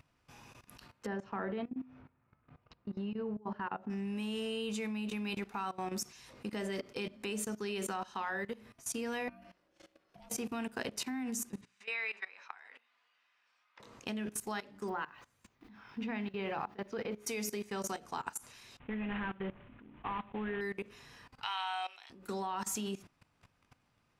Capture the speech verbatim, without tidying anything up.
does harden, you will have major, major, major problems because it, it basically is a hard sealer. See if you want to, it turns very, very hard. And it's like glass. I'm trying to get it off. That's what it seriously feels like, glass. You're going to have this awkward, um, glossy